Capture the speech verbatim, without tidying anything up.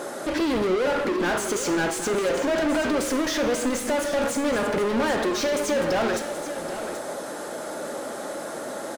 Юниоров пятнадцати-семнадцати лет. В этом году свыше восьмисот спортсменов принимают участие в данных